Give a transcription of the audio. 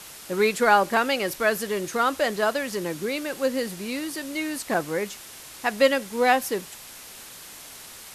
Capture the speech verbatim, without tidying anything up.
The retrial coming as President Trump and others in agreement with his views of news coverage have been aggressive